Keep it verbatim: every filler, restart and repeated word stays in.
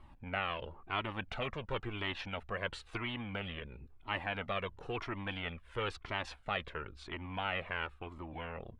Now, out of a total population of perhaps three million, I had about a quarter million first-class fighters in my half of the world.